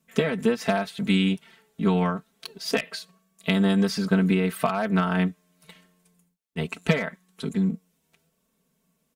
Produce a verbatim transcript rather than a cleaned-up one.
there, this has to be your six. And then this is going to be a five nine naked pair. So we can